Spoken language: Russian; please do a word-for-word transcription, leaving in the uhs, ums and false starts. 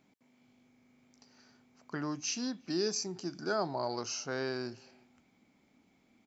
включи песенки для малышей